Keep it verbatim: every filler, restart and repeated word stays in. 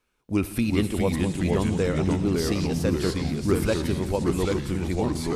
will feed into what's going to be done there, and we will see a centre reflective of what the local community wants.